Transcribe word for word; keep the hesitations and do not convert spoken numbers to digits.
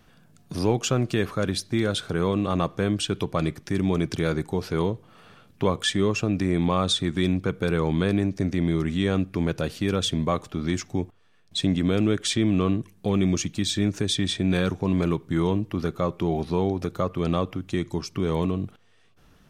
Δόξαν και ευχαριστίας χρεών αναπέμψε το πανικτήρμον τριαδικό Θεό, το αξιώσαντι ημάς ειδήν πεπεραιωμένην την δημιουργίαν του μεταχείρα συμπάκτου δίσκου, συγκειμένου εξύμνων, όν η μουσική σύνθεση είναι έργων μελοποιών του δεκάτου ογδόου, δεκάτου ενάτου και εικοστού αιώνων,